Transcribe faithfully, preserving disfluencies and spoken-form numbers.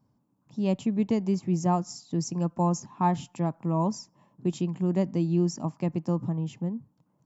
He attributed these results to Singapore's harsh drug laws which included the use of capital punishment